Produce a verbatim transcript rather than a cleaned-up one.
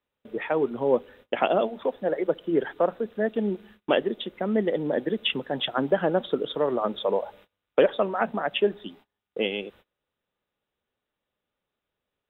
بيحاول ان هو يحققه، وشفنا لعيبه كتير احترفت لكن ما قدرتش تكمل لان ما قدرتش ما كانش عندها نفس الاصرار اللي عند صلاح. فيحصل معاك مع تشيلسي إيه